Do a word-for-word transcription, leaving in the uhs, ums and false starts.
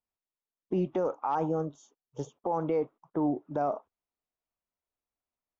Peter Irons responded to the